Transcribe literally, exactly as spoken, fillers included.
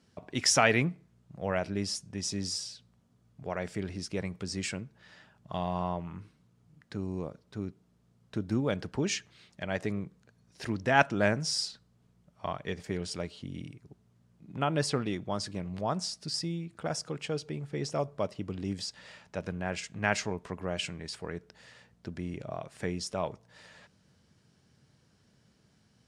exciting, or at least this is what I feel he's getting positioned um, to to to do and to push. And I think through that lens, uh, it feels like he not necessarily once again wants to see classical chess being phased out, but he believes that the nat- natural progression is for it to be uh, phased out.